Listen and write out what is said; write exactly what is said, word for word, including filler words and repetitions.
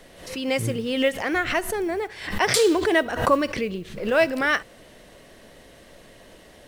في ناس الهيلرز انا حاسه ان انا اخري ممكن ابقى كوميك ريليف اللي هو يا جماعه